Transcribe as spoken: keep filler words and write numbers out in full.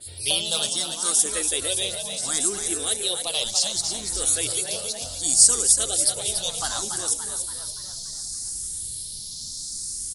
mil novecientos setenta y nueve fue el último año para el seis punto seis litros y solo estaba disponible para unos